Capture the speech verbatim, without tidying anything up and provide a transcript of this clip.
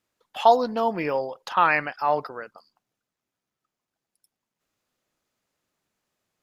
polynomial time algorithm